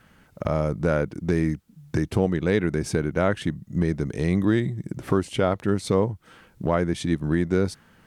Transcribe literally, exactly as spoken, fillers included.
uh, that they they told me later, they said it actually made them angry, the first chapter or so, why they should even read this.